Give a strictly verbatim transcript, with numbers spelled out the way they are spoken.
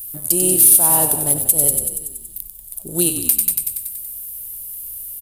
defragmented, weak,